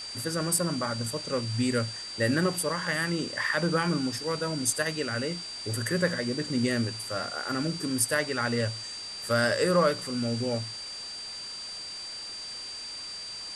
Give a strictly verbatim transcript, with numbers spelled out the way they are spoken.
انفذها مثلا بعد فتره كبيره، لان انا بصراحه يعني حابب اعمل المشروع ده ومستعجل عليه، وفكرتك عجبتني جامد، فانا ممكن مستعجل عليها. فايه رايك في الموضوع؟